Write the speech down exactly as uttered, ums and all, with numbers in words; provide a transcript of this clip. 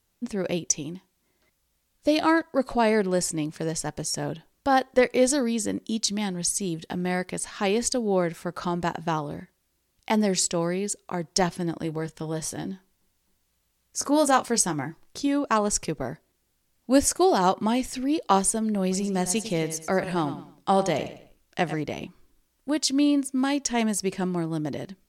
through eighteen. They aren't required listening for this episode, but there is a reason each man received America's highest award for combat valor, and their stories are definitely worth the listen. School's out for summer. Cue Alice Cooper. With school out, my three awesome, noisy, noisy messy, messy kids, kids are at home all day, every day, which means my time has become more limited.